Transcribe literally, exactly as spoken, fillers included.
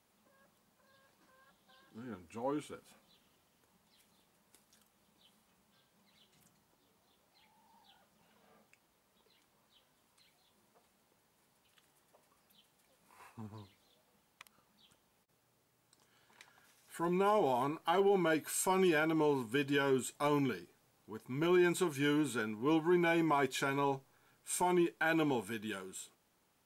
He enjoys it. From now on, I will make funny animal videos only, with millions of views, and will rename my channel Funny Animal Videos.